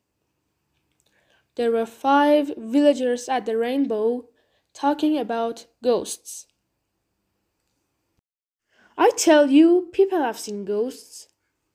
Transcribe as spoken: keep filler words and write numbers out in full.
There were five villagers at the rainbow talking about ghosts. I tell you, people have seen ghosts.